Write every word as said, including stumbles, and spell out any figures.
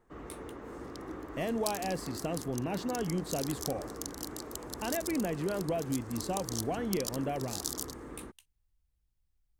N Y S C stands for National Youth Service Corps, and every Nigerian graduate deserves one year under R A M.